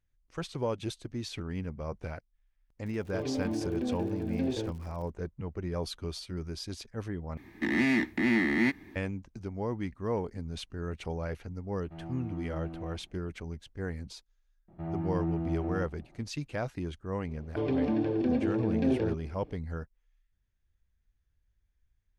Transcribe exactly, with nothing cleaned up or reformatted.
First of all, just to be serene about that. Any of that sense that it's only me somehow, that nobody else goes through this, it's everyone. And the more we grow in the spiritual life and the more attuned we are to our spiritual experience, the more we'll be aware of it. You can see Kathy is growing in that way. The journaling is really helping her.